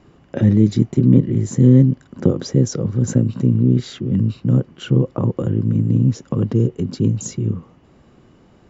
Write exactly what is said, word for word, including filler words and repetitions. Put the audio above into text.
A legitimate reason to obsess over something which will not throw out a remaining order against you.